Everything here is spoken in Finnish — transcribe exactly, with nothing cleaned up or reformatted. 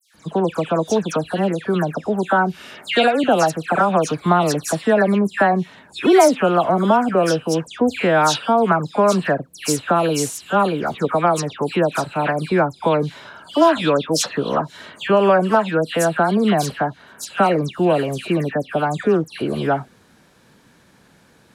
kuluttua kello kuusitoista neljäkymmentä puhutaan siellä yhdenlaisesta rahoitusmallista. Siellä nimittäin yleisöllä on mahdollisuus tukea Sauman konserttisalia, joka valmistuu Pietarsaareen piakkoin, lahjoituksilla, jolloin lahjoittaja saa nimensä salin tuoliin kiinnitettävään kylttiin ja